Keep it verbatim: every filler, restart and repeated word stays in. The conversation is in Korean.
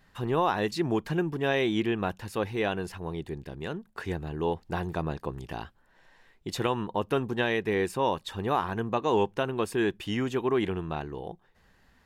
전혀 알지 못하는 분야의 일을 맡아서 해야 하는 상황이 된다면 그야말로 난감할 겁니다. 이처럼 어떤 분야에 대해서 전혀 아는 바가 없다는 것을 비유적으로 이루는 말로